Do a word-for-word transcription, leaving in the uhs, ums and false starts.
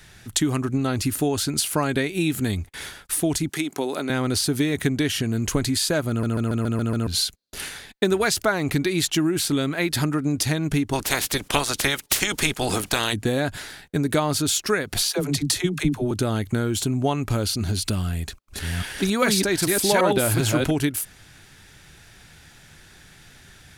two hundred ninety-four since Friday evening. forty people are now in a severe condition and twenty-seven are in In the West Bank and East Jerusalem, eight hundred ten people tested positive. Two people have died there. In the Gaza Strip, seventy-two people were diagnosed and one person has died. Yeah. The U S state of Florida has reported